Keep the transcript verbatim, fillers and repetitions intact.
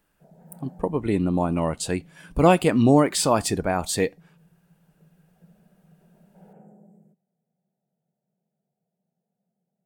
I'm probably in the minority, but I get more excited about it.